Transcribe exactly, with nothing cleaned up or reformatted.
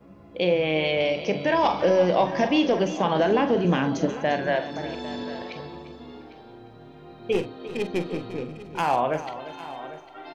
eh, che però eh, ho capito che sono dal lato di Manchester, quindi sì, sì, sì, sì, sì, a ovest.